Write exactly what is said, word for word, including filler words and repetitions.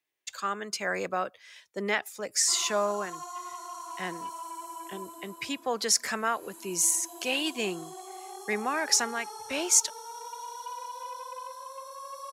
commentary about the Netflix show, and and and and people just come out with these scathing remarks. I'm like, based